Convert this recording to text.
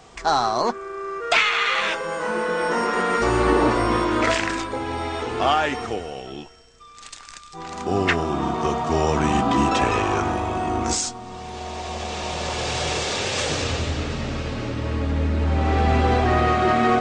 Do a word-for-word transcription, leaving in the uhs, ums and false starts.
Cole. I call all the gory details.